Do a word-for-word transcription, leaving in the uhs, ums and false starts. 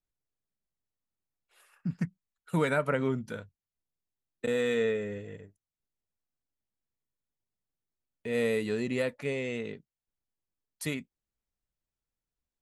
Buena pregunta. Eh, eh, yo diría que sí,